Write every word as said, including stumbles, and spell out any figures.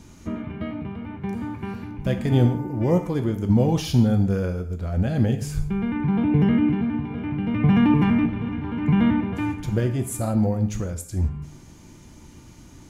Like can you work with the motion and the, the dynamics to make it sound more interesting.